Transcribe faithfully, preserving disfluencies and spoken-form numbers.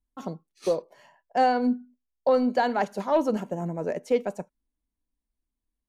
machen. So. Ähm, und dann war ich zu Hause und habe dann auch nochmal so erzählt, was da